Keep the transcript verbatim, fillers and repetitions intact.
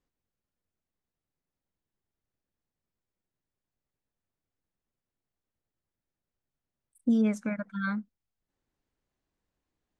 Sí, es verdad.